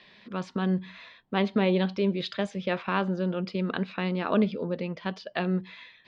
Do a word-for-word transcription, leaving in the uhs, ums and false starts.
was man manchmal, je nachdem, wie stressig ja Phasen sind und Themen anfallen, ja auch nicht unbedingt hat. Ähm,